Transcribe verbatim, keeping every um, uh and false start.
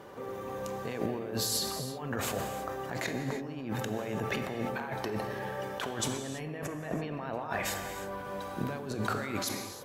It was wonderful. I couldn't believe the way the people acted towards me, and they never met me in my life. That was a great experience.